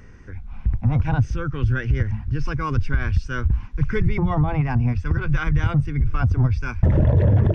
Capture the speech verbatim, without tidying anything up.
And it kind of circles right here, just like all the trash. So there could be more money down here. So we're gonna dive down and see if we can find some more stuff.